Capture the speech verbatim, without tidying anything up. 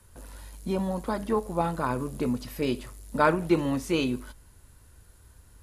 ye muntu ajja okuba nga aludde mu kifo ekyo ng'aludde mu nsi eyo